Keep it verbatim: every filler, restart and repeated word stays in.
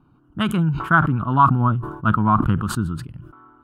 making trapping a lot more like a rock, paper, scissors game.